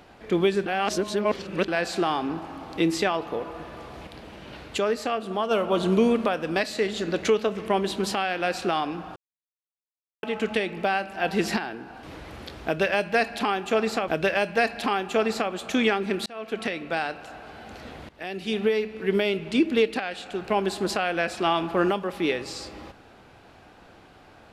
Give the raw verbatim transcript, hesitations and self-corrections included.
to visit Islam in Sialkot. Chaudhry Sahab's mother was moved by the message and the truth of the promised Messiah Islam to take bath at his hand. At, the, at that time, Chaudhry Sahab, at, the, at that time, Chaudhry Sahab was too young himself to take bath, and he re remained deeply attached to the promised Messiah Islam for a number of years.